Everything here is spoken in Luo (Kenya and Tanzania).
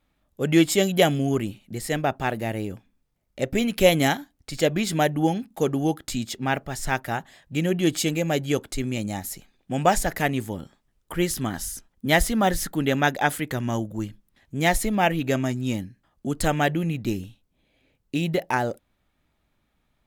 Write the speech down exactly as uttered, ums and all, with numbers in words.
Odiechieng Jamhuri, Desemba apar gi ariyo. E piny Kenya, Tich Abich Maduong' kod Wuok Tich mar Pasaka gin odiechienge ma ji ok timie nyasi. Mombasa Carnival, Christmas, nyasi mar sikunde mag Afrika ma Ugwe, nyasi mar higa manyien, Utamaduni Day, Eid al